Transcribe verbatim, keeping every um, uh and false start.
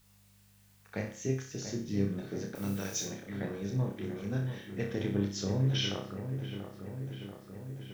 В контексте судебных и законодательных механизмов Бенина это революционный шаг.